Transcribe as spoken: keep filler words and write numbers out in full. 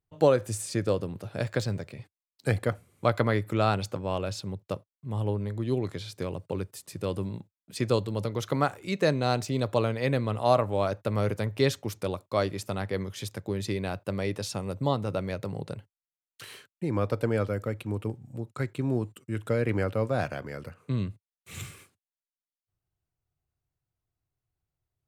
poliittisesti sitoutunut, ehkä sen takia. Ehkä. Vaikka mäkin kyllä äänestän vaaleissa, mutta mä haluan niin kuin julkisesti olla poliittisesti sitoutum- sitoutumaton, koska mä itse näen siinä paljon enemmän arvoa, että mä yritän keskustella kaikista näkemyksistä kuin siinä, että mä itse sanon, että mä oon tätä mieltä muuten. Niin, mä oon tätä mieltä ja kaikki muut, kaikki muut jotka on eri mieltä, on väärää mieltä. Mm.